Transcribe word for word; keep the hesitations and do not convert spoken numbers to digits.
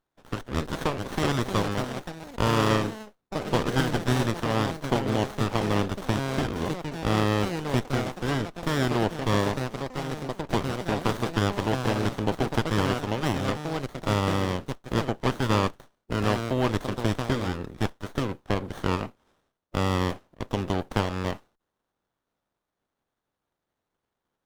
se liksom uh, hur det blir liksom som måste hamna under skitfel. Uh, det brukar ju låta på låta dem liksom bara fortsätta göra som man vill. Uh, jag hoppas ju att när de får liksom skitfel jättestor publisher uh, att de då kan